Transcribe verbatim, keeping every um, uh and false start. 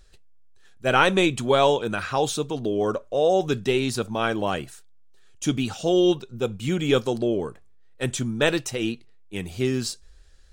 that I may dwell in the house of the Lord all the days of my life, to behold the beauty of the Lord, and to meditate in his